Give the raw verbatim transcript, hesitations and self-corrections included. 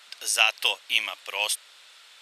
Zato ima prostor